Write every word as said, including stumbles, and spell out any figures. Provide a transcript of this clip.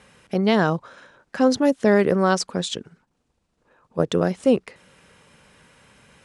And now comes my third and last question. What do I think?